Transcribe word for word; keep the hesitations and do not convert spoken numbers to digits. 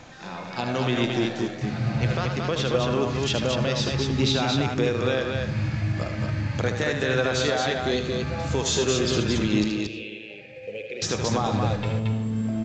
a nome di tutti. Infatti poi ci abbiamo, ci abbiamo messo quindici anni per pretendere dalla C I A che fossero suddivisi come Cristo comanda.